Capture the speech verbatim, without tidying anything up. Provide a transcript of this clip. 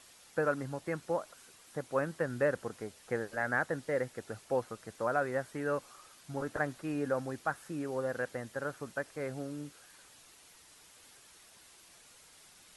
pero al mismo tiempo se puede entender, porque que de la nada te enteres que tu esposo, que toda la vida ha sido muy tranquilo, muy pasivo, de repente resulta que es un